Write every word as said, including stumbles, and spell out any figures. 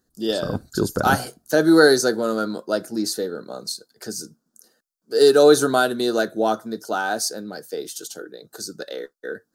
Yeah, so, feels bad. I, February is like one of my like least favorite months because it, it always reminded me of like walking to class and my face just hurting because of the air.